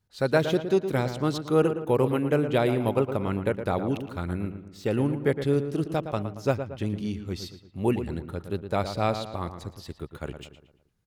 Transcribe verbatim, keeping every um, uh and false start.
سداہ شیتھ تہٕ ترٛےٚ ہَس منٛز کٔر کورومنڈل جایہ مغل کمانڈر داؤد خانن سیلون پٮ۪ٹھٕ تٔرہ تا پنژاہ جنگی ہٕسۍ مٔلۍ ہینہٕ خٲطرٕ دہَ ساس پانژھ ہتھ سِکہٕ خرچ۔